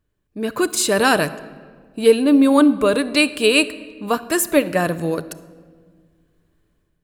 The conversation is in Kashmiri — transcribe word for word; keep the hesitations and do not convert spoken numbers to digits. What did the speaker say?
مےٚ کھوٚت شرارت ییٚلہ نہٕ میون برتھ ڈے کیک وقتس پیٹھ گرٕ ووت۔